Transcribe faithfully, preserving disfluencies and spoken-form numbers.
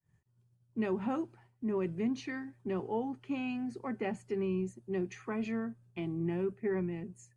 No hope, no adventure, no old kings or destinies, no treasure, and no pyramids.